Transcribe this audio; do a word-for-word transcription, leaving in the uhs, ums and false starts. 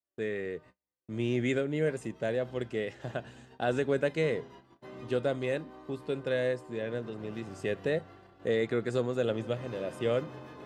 de mi vida universitaria porque haz de cuenta que yo también justo entré a estudiar en el dos mil diecisiete, eh, creo que somos de la misma generación